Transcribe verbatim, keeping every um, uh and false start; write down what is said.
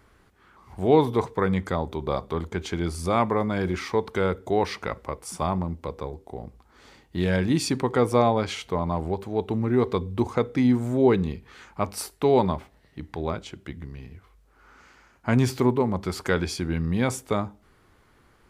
Воздух проникал туда только через забранное решеткой окошко под самым потолком. И Алисе показалось, что она вот-вот умрет от духоты и вони, от стонов и плача пигмеев. Они с трудом отыскали себе место